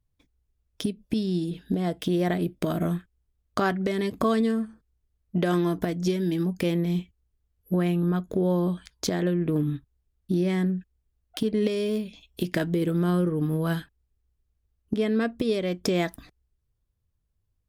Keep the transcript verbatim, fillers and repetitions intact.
ki pii me akira i poto kot bene konyo dongo pa jami mukene weng makwo calo lum, yen ki lee i kabedo ma orumowa. Gin ma pire tek